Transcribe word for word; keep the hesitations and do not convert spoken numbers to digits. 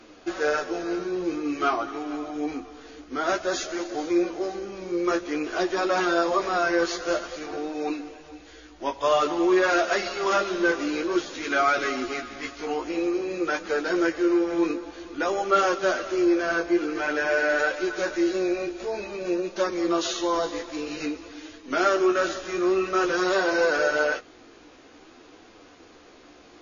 كتاب معلوم ما تسبق من أمة أجلها وما يستأخرون وقالوا يا أيها الذي نزل عليه الذكر إنك لمجنون لو ما تأتينا بالملائكة إن كنت من الصادقين ما ننزل الملائكة